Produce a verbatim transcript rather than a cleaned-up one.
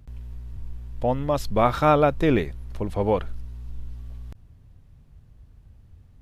Pon más baja la tele, por favor.